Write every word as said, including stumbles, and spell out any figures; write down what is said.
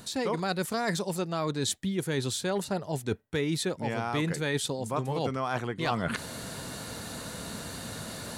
Zeker, toch? Maar de vraag is of dat nou de spiervezels zelf zijn, of de pezen, of ja, het bindweefsel, okay. of Wat noem maar op. Wat wordt er nou eigenlijk ja. langer?